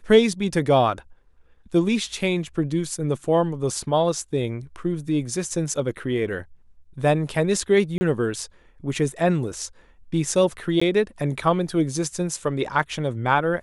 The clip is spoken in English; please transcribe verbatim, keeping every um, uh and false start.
Praise be to God! The least change produced in the form of the smallest thing proves the existence of a creator. Then can this great universe, which is endless, be self-created and come into existence from the action of matter